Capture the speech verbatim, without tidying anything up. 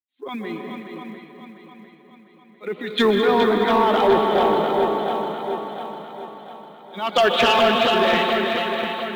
from me. But if it's your will, then God, I will follow. And that's our challenge today.